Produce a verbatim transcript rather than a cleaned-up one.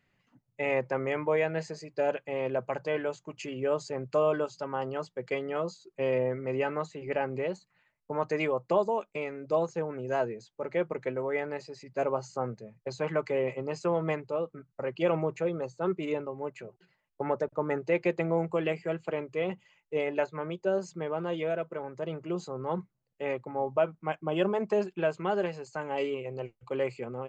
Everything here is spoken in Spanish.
Eh, también voy a necesitar eh, la parte de los cuchillos en todos los tamaños, pequeños, eh, medianos y grandes. Como te digo, todo en doce unidades. ¿Por qué? Porque lo voy a necesitar bastante. Eso es lo que en este momento requiero mucho y me están pidiendo mucho. Como te comenté que tengo un colegio al frente, eh, las mamitas me van a llegar a preguntar incluso, ¿no? Eh, como va, ma mayormente las madres están ahí en el colegio, ¿no?